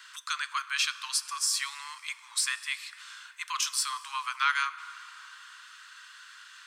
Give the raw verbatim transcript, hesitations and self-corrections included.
пукане, което беше доста силно и го усетих и почна да се надува веднага.